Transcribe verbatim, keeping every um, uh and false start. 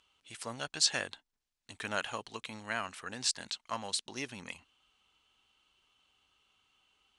He flung up his head, and could not help looking round for an instant, almost believing me.